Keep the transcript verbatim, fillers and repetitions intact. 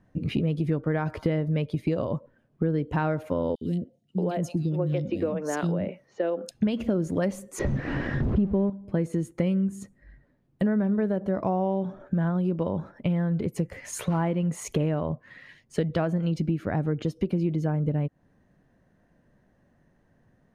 make you feel productive, make you feel really powerful. What gets you, what gets you going that so way? So make those lists, people, places, things, and remember that they're all malleable and it's a sliding scale. So it doesn't need to be forever just because you designed it. I